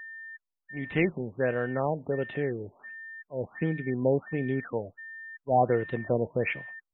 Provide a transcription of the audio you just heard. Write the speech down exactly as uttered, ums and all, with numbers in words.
Mutations that are not deleterious are assumed to be mostly neutral rather than beneficial.